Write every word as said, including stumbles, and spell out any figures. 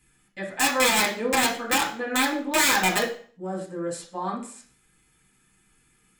If ever I knew I'd forgotten, and I'm glad of it, was the response.